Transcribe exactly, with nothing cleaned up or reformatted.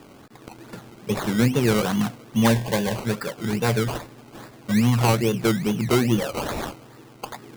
El siguiente diagrama muestra a las localidades en un radio de de Berea.